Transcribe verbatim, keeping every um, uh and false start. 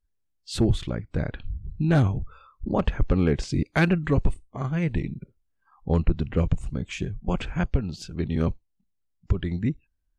source like that. Now what happened? Let's see. Add a drop of iodine onto the drop of mixture. What happens when you are putting the